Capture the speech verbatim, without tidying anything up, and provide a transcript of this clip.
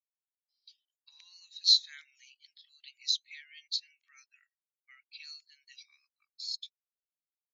All of his family, including his parents and brother, were killed in the Holocaust.